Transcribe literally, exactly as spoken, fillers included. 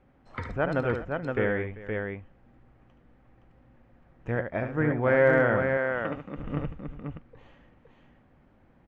Is that another, is that another fairy? Fairy. They're everywhere. everywhere.